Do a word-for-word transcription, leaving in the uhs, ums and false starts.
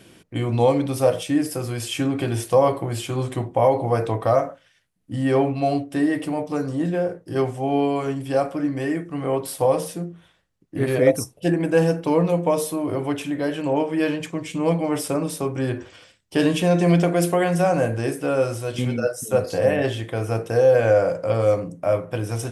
e o nome dos artistas, o estilo que eles tocam, o estilo que o palco vai tocar. E eu montei aqui uma planilha, eu vou enviar por e-mail para o meu outro sócio. E assim Perfeito. que ele me der retorno, eu posso, eu vou te ligar de novo e a gente continua conversando sobre que a gente ainda tem muita coisa para organizar, né? Desde as Sim, atividades sim, sim. estratégicas até ah, a presença